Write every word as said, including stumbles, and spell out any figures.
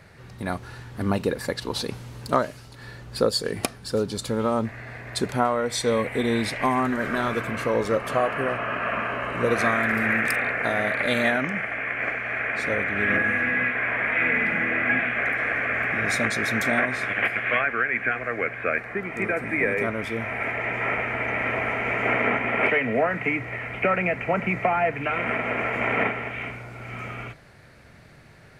you know, I might get it fixed. We'll see. All right. So let's see. So just turn it on to power. So it is on right now. The controls are up top here. That is on uh, A M. So I'll give you the, the sense of some channels. Five or anytime on our website, C B C dot C A. Train warranty starting at twenty-five nine.